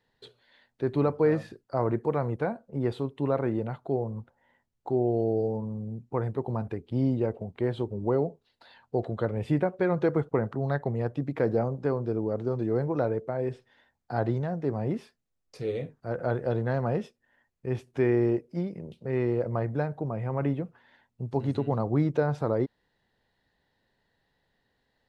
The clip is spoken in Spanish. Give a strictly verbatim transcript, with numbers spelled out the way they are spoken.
Entonces tú la Ah, puedes abrir por la mitad y eso tú la rellenas con, con, por ejemplo, con mantequilla, con queso, con huevo o con carnecita. Pero entonces, pues, por ejemplo, una comida típica ya de donde el lugar de donde yo vengo, la arepa es harina de maíz, sí, ha- ha- harina de maíz, este, y eh, maíz blanco, maíz amarillo, un poquito con ujú, agüita, saladita